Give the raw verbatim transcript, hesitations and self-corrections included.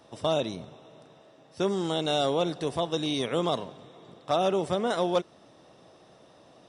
البخاري ثم ناولت فضلي عمر. قالوا فما أول